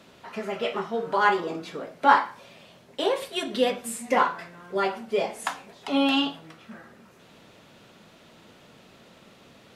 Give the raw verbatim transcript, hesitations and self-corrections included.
because I get my whole body into it. But if you get stuck like this,